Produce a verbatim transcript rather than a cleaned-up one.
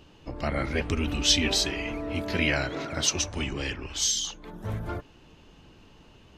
para reproducirse y criar a sus polluelos.